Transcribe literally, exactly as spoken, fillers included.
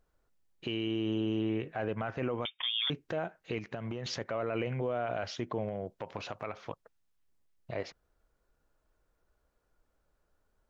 Y además de los banquistas, él también sacaba la lengua así como para posar para la foto. Es-